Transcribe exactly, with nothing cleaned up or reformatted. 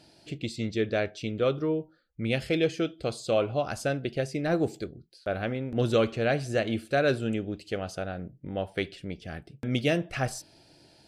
که کیسینجر در چین داد رو میگن خیلی شد تا سالها اصلا به کسی نگفته بود، برای همین مذاکرهش ضعیفتر از اونی بود که مثلا ما فکر میکردیم. میگن تص...